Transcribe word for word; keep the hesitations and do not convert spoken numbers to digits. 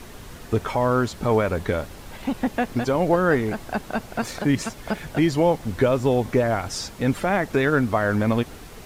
The Cars Poetica. Don't worry. These, these won't guzzle gas. In fact, they're environmentally